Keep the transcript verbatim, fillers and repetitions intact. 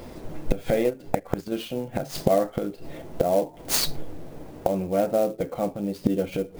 The failed acquisition has sparked doubts on whether the company's leadership